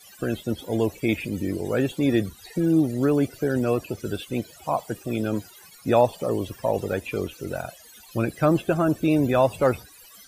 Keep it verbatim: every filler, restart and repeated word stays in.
for instance, a location bugle. I just needed two really clear notes with a distinct pop between them. The All-Star was the call that I chose for that. When it comes to hunting, the All-Star's